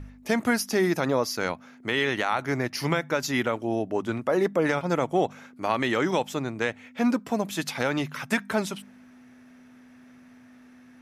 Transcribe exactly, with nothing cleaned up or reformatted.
템플스테이 다녀왔어요. 매일 야근에 주말까지 일하고 뭐든 빨리빨리 하느라고 마음에 여유가 없었는데 핸드폰 없이 자연이 가득한 숲